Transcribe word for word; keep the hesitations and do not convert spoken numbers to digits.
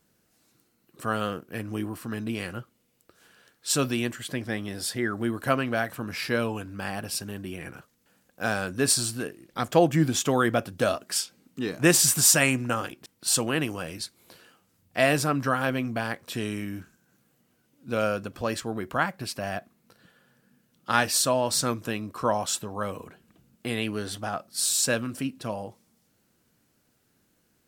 from, and we were from Indiana. So the interesting thing is here, we were coming back from a show in Madison, Indiana. Uh, this is the, I've told you the story about the ducks. Yeah. This is the same night. So anyways, as I'm driving back to the the place where we practiced at, I saw something cross the road. And he was about seven feet tall.